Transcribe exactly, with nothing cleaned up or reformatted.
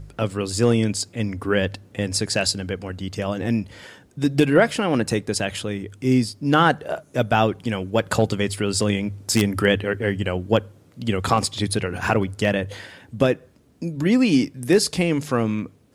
of resilience and grit and success in a bit more detail. And, and the, the direction I want to take this actually is not about, you know, what cultivates resiliency and grit or, or you know, what, you know, constitutes it or how do we get it. But really, this came from